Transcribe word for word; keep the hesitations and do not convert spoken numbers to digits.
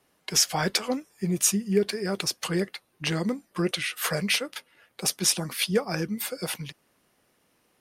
Des Weiteren initiierte er das Projekt German-British Friendship, das bislang vier Alben veröffentlicht.